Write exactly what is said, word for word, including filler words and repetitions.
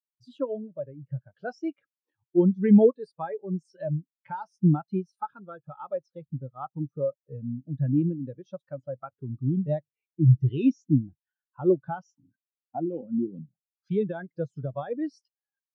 Versicherung bei der I K K Klassik. Und remote ist bei uns ähm, Carsten Mattis, Fachanwalt für Arbeitsrecht und Beratung für ähm, Unternehmen in der Wirtschaftskanzlei Badke und Grünberg in Dresden. Hallo Carsten. Hallo Union. Vielen Dank, dass du dabei bist.